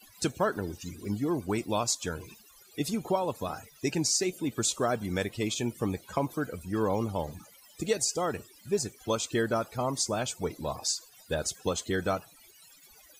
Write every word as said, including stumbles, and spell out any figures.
to partner with you in your weight loss journey. If you qualify, they can safely prescribe you medication from the comfort of your own home. To get started, visit plushcare.com slash weight loss. That's plushcare dot com.